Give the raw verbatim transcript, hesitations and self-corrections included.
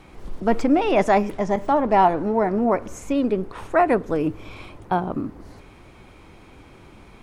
But to me, as I as I thought about it more and more, it seemed incredibly um,